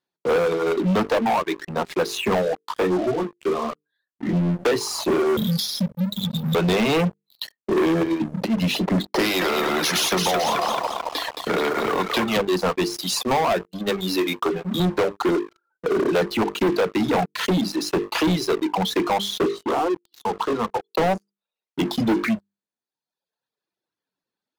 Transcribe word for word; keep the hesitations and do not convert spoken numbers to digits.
euh, notamment avec une inflation très haute, une baisse euh, de monnaie, euh, des difficultés euh, justement à euh, obtenir des investissements, à dynamiser l'économie. Donc euh, euh, la Turquie est un pays en crise, et cette crise a des conséquences sociales qui sont très importantes et qui depuis